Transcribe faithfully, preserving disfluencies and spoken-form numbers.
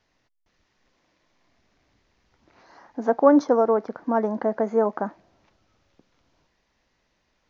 закончила ротик маленькая козелка